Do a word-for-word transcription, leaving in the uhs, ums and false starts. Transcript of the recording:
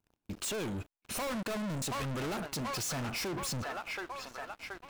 two. Foreign governments have been reluctant to send troops and